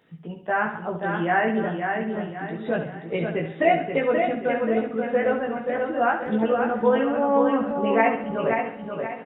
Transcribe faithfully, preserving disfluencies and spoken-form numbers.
distintas autoridades y las instituciones. El tercer, por ejemplo, de los cruceros de nuestra ciudad, y no podemos negar, negar, negar.